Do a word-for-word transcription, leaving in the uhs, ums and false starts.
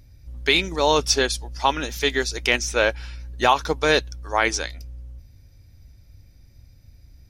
being relatives or prominent figures against the Jacobite rising.